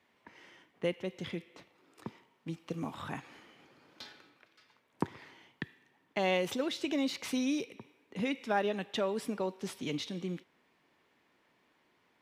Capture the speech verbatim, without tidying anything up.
Dort möchte ich heute weitermachen. Äh, das Lustige war, heute wäre ja noch Chosen Gottesdienst und im